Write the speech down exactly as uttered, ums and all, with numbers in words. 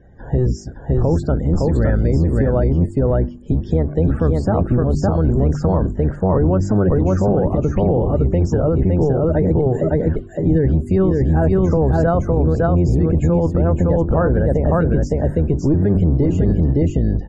His, his post on Instagram made me feel like me feel like he can't think for himself. He wants someone to think for him, think for him. Or he wants someone to control other people, other things that other people. Either he feels he feels himself, he needs to be controlled. But I don't think that's part of it. I think part of it. I think it's we've been conditioned, conditioned